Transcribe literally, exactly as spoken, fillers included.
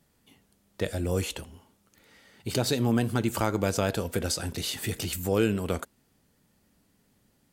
der Erleuchtung. Ich lasse im Moment mal die Frage beiseite, ob wir das eigentlich wirklich wollen oder